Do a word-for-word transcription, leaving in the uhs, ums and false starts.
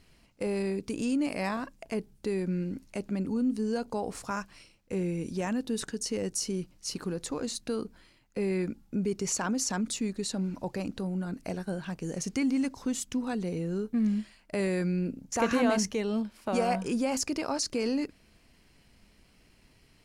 Det ene er, at, øh, at man uden videre går fra øh, hjernedødskriteriet til cirkulatorisk død øh, med det samme samtykke, som organdonoren allerede har givet. Altså det lille kryds, du har lavet. Mm. Øh, skal det man, også gælde? For... Ja, ja, skal det også gælde?